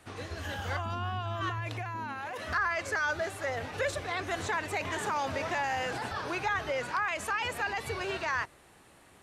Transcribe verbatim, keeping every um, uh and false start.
Oh my God. All right, y'all, listen. Bishop ain't finna try to take this home because we got this. All right, Saya, so let's see what he got.